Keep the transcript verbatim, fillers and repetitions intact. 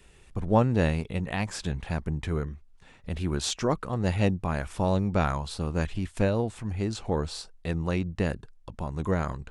But one day an accident happened to him, and he was struck on the head by a falling bough, so that he fell from his horse and lay dead upon the ground.